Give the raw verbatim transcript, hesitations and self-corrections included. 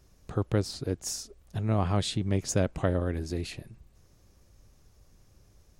purpose. It's, I don't know how she makes that prioritization.